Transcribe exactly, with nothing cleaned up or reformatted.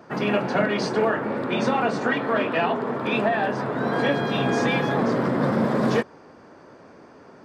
Of Tony Stewart. He's on a streak right now. He has fifteen seasons.